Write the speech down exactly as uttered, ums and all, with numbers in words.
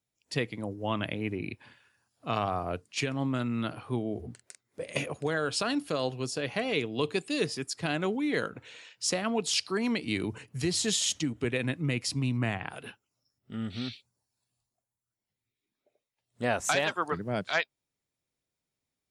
taking a one eighty. Uh, gentleman who, where Seinfeld would say, hey, look at this. It's kind of weird. Sam would scream at you, this is stupid and it makes me mad. Mm-hmm. Yeah, Sam, I never, pretty much. I,